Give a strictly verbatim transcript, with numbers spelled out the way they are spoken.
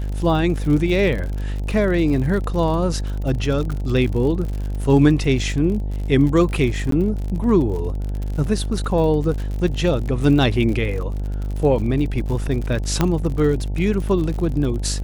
flying through the air, carrying in her claws a jug labeled Fomentation, Embrocation, Gruel. Now, this was called the jug of the nightingale, for many people think that some of the bird's beautiful liquid notes